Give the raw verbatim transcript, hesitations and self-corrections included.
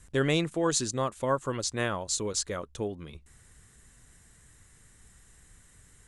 Their main force is not far from us now, so a scout told me.